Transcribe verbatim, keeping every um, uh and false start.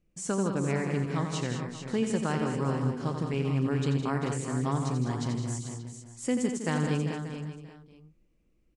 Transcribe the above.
Soul of American culture, plays a vital role in cultivating emerging artists and launching legends. Since its founding,